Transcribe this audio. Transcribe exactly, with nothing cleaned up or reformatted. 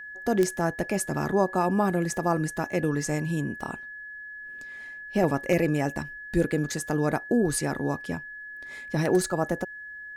todistaa, että kestävää ruokaa on mahdollista valmistaa edulliseen hintaan. He ovat eri mieltä pyrkimyksestä luoda uusia ruokia, ja he uskovat, että